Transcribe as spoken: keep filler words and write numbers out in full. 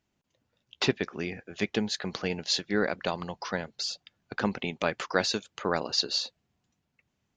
Typically, victims complain of severe abdominal cramps, accompanied by progressive paralysis.